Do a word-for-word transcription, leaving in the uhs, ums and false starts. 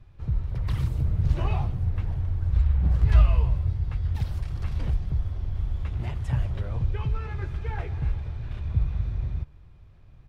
Nap time, bro. Don't let him escape!